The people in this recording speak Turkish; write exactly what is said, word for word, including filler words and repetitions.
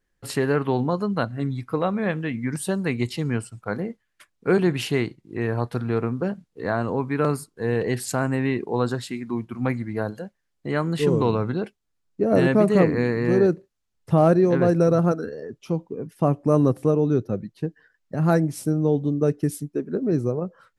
şeyler de olmadığından hem yıkılamıyor hem de yürüsen de geçemiyorsun kaleyi. Öyle bir şey e, hatırlıyorum ben. Yani o biraz e, efsanevi olacak şekilde uydurma gibi geldi. E, yanlışım da Doğru. olabilir. Yani E, bir de kankam böyle tarihi e, evet olaylara hani çok farklı anlatılar oluyor tabii ki. Ya hangisinin olduğunu da kesinlikle bilemeyiz ama